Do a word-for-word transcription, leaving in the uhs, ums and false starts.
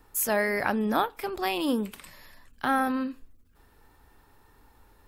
So I'm not complaining. Um,